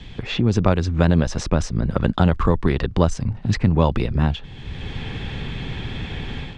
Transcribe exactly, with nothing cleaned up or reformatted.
She was about as venomous a specimen of an unappropriated blessing as can well be imagined.